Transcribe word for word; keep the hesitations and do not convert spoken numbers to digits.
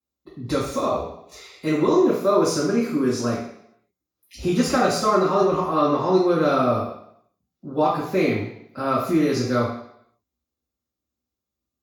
Dafoe. And Willem Dafoe is somebody who is like, he just got a star on the Hollywood on uh, the Hollywood uh, Walk of Fame uh, a few days ago.